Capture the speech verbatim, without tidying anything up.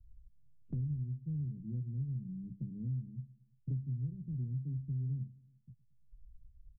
Fue ministro de gobierno de Manuel Taboada, de primera apariencia y seriedad.